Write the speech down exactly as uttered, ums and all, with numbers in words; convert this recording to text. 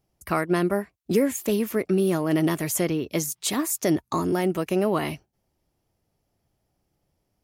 Card member, your favorite meal in another city is just an online booking away.